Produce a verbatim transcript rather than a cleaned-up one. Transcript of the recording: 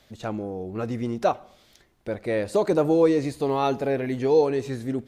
diciamo, una divinità, perché so che da voi esistono altre religioni, si sviluppa